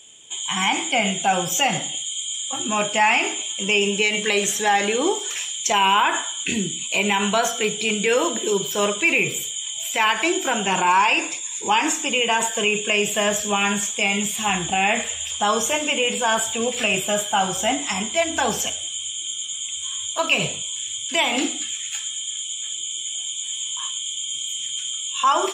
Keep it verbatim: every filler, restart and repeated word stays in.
and ten thousand. One more time, in the Indian place value chart, a number split into groups or periods. Starting from the right, one's period has three places, one's, tens, hundred. Thousand periods has two places, thousand and ten thousand. Okay, then how